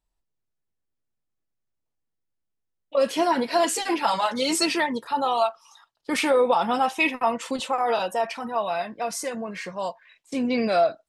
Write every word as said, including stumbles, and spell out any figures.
我的天呐，你看到现场吗？你意思是你看到了，就是网上他非常出圈儿的，在唱跳完要谢幕的时候，静静的